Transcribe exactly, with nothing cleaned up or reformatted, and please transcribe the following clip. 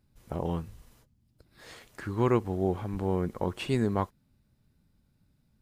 나온 그거를 보고 한번 어 퀸 음악